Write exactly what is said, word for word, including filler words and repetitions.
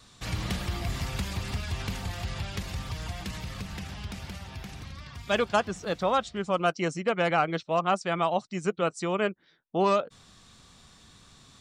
Weil du gerade das äh, Torwartspiel von Matthias Niederberger angesprochen hast, wir haben ja oft die Situationen, wo